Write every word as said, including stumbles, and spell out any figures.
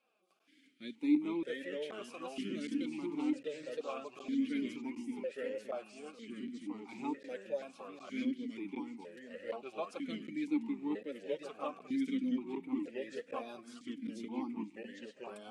Right? They know the future, so let's spend my time in trends five years. I help my clients understand what they do. There's lots of companies that we work with, lots of companies that know what they do, lots of plans, and so on.